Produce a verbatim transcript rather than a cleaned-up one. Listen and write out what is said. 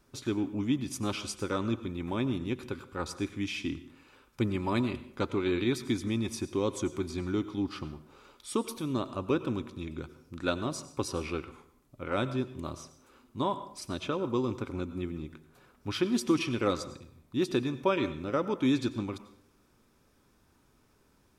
Если бы увидеть с нашей стороны понимание некоторых простых вещей. Понимание, которое резко изменит ситуацию под землей к лучшему. Собственно, об этом и книга. Для нас, пассажиров. Ради нас. Но сначала был интернет-дневник. Машинисты очень разные. Есть один парень, на работу ездит на маршрутке.